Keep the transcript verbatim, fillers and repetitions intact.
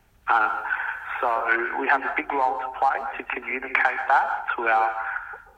Uh, so we have a big role to play to communicate that to our